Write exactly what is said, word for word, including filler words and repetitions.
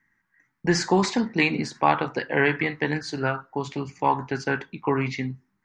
This coastal plain is part of the Arabian Peninsula Coastal Fog Desert ecoregion.